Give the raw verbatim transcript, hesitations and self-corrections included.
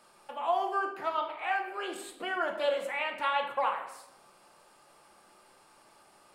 have overcome every spirit that is anti-Christ.